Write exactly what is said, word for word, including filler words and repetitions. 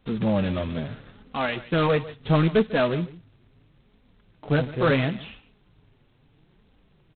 is going in on there? All right, so it's Tony Baselli, Cliff okay. Branch,